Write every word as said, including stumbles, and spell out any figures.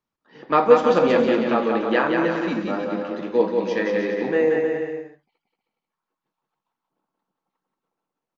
Ma poi scusami, è ambientato negli anni del film, che tu ti ricordi? Cioè, come...